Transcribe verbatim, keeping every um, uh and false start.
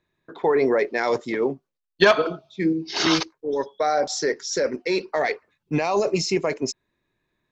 recording right now with you. Yep. One, two, three, four, five, six, seven, eight. All right. Now let me see if I can